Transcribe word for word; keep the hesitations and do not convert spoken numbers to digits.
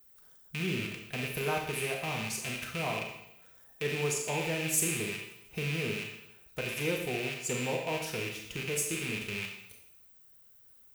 moved and flapped their arms and crowed. It was all very silly, he knew, but therefore the more outrage to his dignity.